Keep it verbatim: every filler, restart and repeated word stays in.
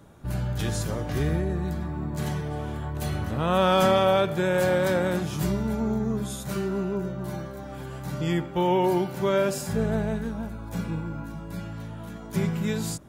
de saber que nada é justo e pouco é certo e que